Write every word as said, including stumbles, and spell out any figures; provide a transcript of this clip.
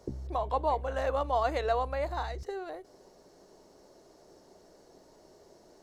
หมอก็บอกมาเลยว่าหมอเห็นแล้วว่าไม่หายใช่ไหม